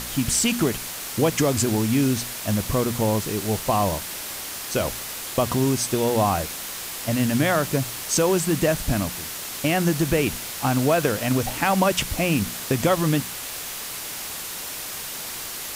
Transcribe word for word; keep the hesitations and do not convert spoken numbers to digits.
keep secret what drugs it will use and the protocols it will follow. So, Buckaloo is still alive. And in America, so is the death penalty and the debate on whether and with how much pain the government